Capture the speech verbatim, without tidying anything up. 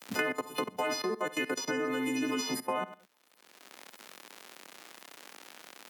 Какой-то большой пакет, откуда она видела купа.